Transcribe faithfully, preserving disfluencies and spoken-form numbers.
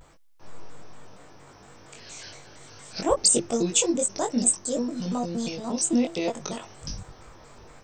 Робзи получил бесплатный скилл молниеносный Эдгар.